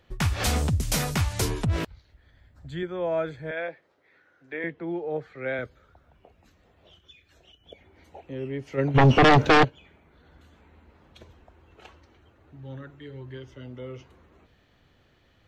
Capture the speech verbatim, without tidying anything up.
जी तो आज है डे टू ऑफ रैप। ये भी फ्रंट बम्पर होता है, बोनट भी हो गए, फेंडर।